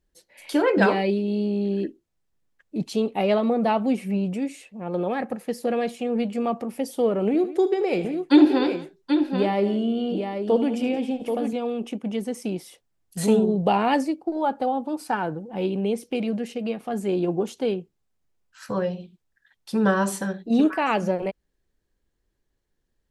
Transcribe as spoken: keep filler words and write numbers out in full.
Que E legal. aí, e tinha, aí ela mandava os vídeos, ela não era professora, mas tinha um vídeo de uma professora, no YouTube mesmo, no YouTube Uhum, mesmo. E uhum. aí, e aí, todo dia a gente fazia um tipo de exercício, do Sim, básico até o avançado. Aí, nesse período, eu cheguei a fazer e eu gostei. foi. Que massa, E que em massa. casa, né?